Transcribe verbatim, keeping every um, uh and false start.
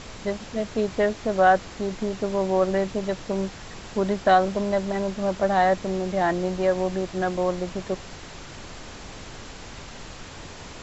जैसे अपने टीचर से बात की थी तो वो बोल रहे थे, जब तुम पूरी साल तुमने मैंने तुम्हें पढ़ाया, तुमने ध्यान नहीं दिया, वो भी इतना बोल रही थी तो।